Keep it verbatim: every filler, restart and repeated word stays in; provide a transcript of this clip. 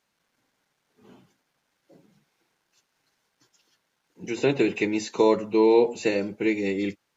Giustamente perché mi scordo sempre che il